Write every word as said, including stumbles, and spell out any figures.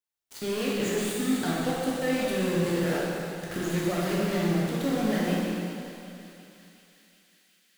Et je suis un portefeuille de vendeur que je vais voir régulièrement tout au long de l'année.